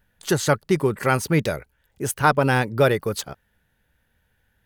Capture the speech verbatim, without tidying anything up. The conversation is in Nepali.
उच्च शक्तिको ट्रान्समिटर स्थापना गरेको छ।